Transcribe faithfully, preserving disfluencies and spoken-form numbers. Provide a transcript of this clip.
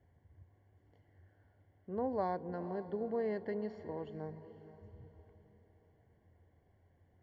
Ну ладно, мы думаю это не сложно.